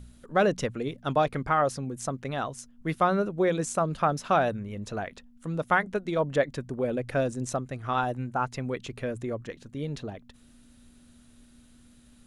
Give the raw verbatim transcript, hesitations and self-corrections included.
Relatively, and by comparison with something else, we find that the will is sometimes higher than the intellect, from the fact that the object of the will occurs in something higher than that in which occurs the object of the intellect.